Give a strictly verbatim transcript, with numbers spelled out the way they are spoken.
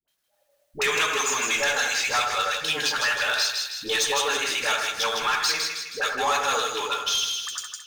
Té una profunditat edificable de quinze metres i es pot edificar fins a un màxim de quatre altures.